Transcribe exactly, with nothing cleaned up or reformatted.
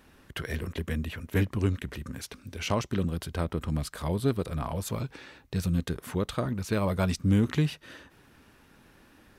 aktuell und lebendig und weltberühmt geblieben ist. Der Schauspieler und Rezitator Thomas Krause wird eine Auswahl der Sonette vortragen. Das wäre aber gar nicht möglich,